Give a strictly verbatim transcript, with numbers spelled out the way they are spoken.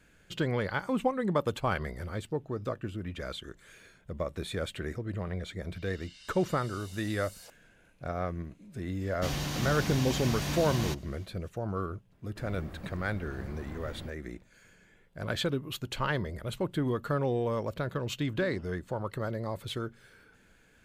Interestingly, I was wondering about the timing, and I spoke with Doctor Zuhdi Jasser about this yesterday. He'll be joining us again today, the co-founder of the uh, um, the uh, American Muslim Reform Movement and a former lieutenant commander in the U S Navy. And I said it was the timing. And I spoke to uh, Colonel uh, Lieutenant Colonel Steve Day, the former commanding officer